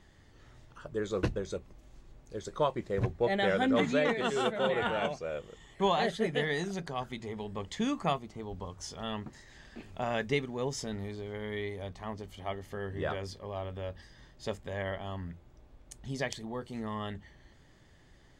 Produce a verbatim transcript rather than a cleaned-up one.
There's a there's a there's a coffee table book and there that Jose can do the photographs of it. Well, actually, there is a coffee table book, two coffee table books. Um, uh, David Wilson, who's a very uh, talented photographer who yeah. does a lot of the stuff there. Um, he's actually working on